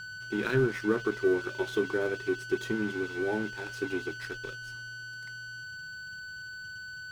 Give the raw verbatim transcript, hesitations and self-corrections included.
The Irish repertoire also gravitates to tunes with long passages of triplets.